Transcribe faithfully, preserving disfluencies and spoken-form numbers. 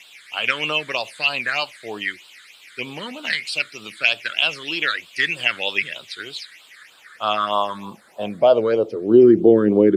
I don't know, but I'll find out for you. The moment I accepted the fact that as a leader, I didn't have all the answers. Um, and by the way, that's a really boring way to